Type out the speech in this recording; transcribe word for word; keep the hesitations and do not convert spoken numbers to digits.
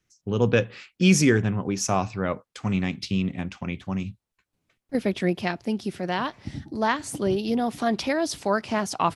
a little bit easier than what we saw throughout twenty nineteen and twenty twenty. Perfect recap. Thank you for that. Lastly, you know, Fonterra's forecast offers